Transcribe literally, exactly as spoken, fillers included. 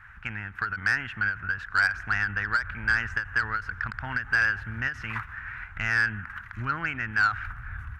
And for the management of this grassland, they recognized that there was a component that is missing, and willing enough